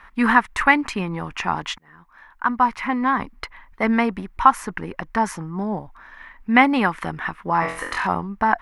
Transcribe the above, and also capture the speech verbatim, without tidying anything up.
You have twenty in your charge now, and by tonight there may be possibly a dozen more. Many of them have wives at home, but